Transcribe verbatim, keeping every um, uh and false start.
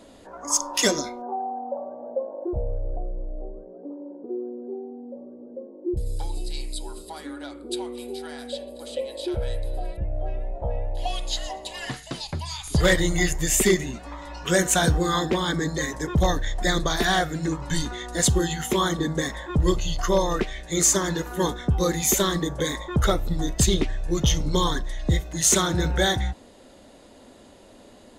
It's a killer. Both teams were fired up, talking trash and pushing and shoving. One, two, three, four, five, six. Reading is the city. Glenside where I'm rhyming at. The park down by Avenue B, that's where you find him at. Rookie card, ain't signed the front, but he signed it back. Cut from the team, would you mind if we signed him back?